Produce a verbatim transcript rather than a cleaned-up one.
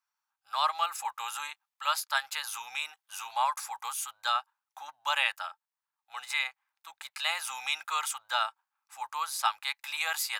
Normal फोटोजूय plus तांचे zoom in zoom out photos सुद्दां खूब बरे येता. म्हणजे तूं कितलेंय झूम इन कर सुद्दां फोटोज सामके क्लियर्स येता.